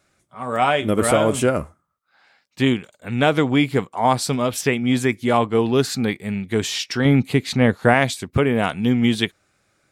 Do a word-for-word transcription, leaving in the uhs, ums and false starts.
All right, another bro. solid show. Dude, another week of awesome upstate music. Y'all go listen to and go stream Kick Snare Crash. They're putting out new music